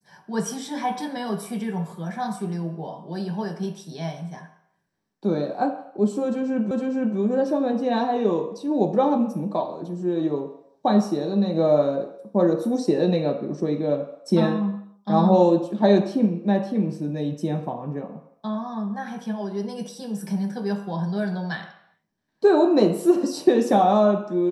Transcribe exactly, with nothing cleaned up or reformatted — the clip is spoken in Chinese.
我其实还真没有去这种河上去溜过，我以后也可以体验一下。对，哎，我说的就是不就是比如说它上面竟然还有，其实我不知道他们怎么搞的，就是有换鞋的那个或者租鞋的那个，比如说一个间，嗯然嗯，后还有 Team 卖 Teams 的那一间房这样。哦，那还挺好，我觉得那个 Teams 肯定特别火，很多人都买。对，我每次去想要，比如